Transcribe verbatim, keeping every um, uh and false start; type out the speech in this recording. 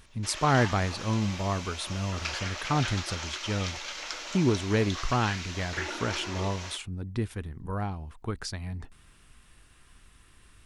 Inspired by his own barbarous melodies and the contents of his jug, he was ready primed to gather fresh laurels from the diffident brow of Quicksand.